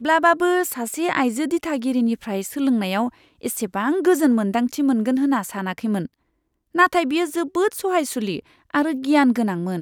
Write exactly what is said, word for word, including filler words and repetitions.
माब्लाबाबो सासे आइजो दिथागिरिनिफ्राय सोलोंनायाव एसेबां गोजोन मोन्दांथि मोनगोन होन्ना सानाखैमोन, नाथाय बियो जोबोद सहायसुलि आरो गियान गोनांमोन।